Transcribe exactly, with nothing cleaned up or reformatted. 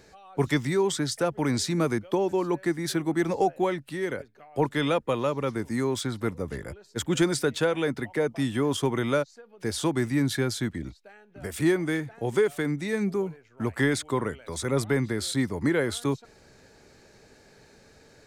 Porque Dios está por encima de todo lo que dice el gobierno o cualquiera, porque la palabra de Dios es verdadera. Escuchen esta charla entre Katy y yo sobre la desobediencia civil. Defiende o defendiendo lo que es correcto. Serás bendecido. Mira esto.